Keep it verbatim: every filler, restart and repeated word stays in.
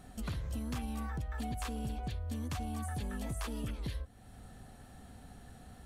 New year, new tea, new jeans, do you see?